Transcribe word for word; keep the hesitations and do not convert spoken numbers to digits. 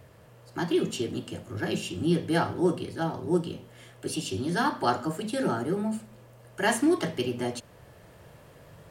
Смотри учебники, окружающий мир, биология, зоология, посещение зоопарков и террариумов, просмотр передач